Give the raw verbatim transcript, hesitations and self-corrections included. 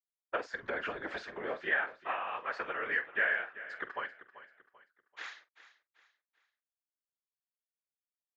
That's actually good for single wheels. Yeah, um, I said that earlier. Yeah, yeah, yeah. It's a good point. Good point. Good point. Good point.